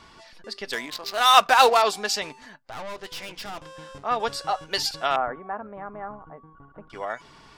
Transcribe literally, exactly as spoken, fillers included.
Those kids are useless. Ah, Bow Wow's missing! Bow Wow the Chain Chomp! Oh, what's up, Miss... Uh, are you Madam Meow Meow? I think you are.